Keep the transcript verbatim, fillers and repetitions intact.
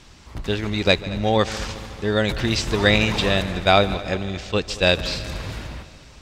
there's gonna be like more. They're gonna increase the range and the volume of enemy footsteps.